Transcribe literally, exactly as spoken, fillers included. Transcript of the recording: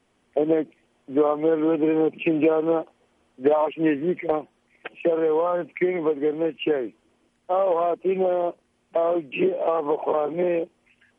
انك جوامل ودرنا تشنجانا داعش نزيكا شروان كين بدقرنا شيء او هاتينا او جي او بخواني